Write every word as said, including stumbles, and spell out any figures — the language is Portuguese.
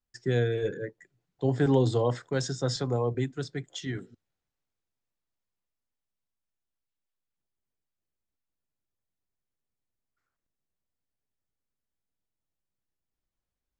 que é, é tom filosófico, é sensacional, é bem introspectivo.